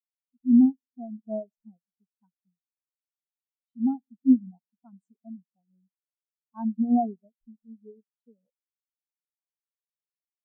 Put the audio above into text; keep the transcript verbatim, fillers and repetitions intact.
She might turn Bert's head as if passing. She might be good enough to fancy anything, and moreover keep her word short.